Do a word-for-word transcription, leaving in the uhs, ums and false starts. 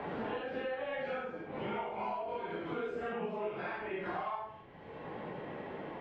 You know, all the good symbols on the back of your car.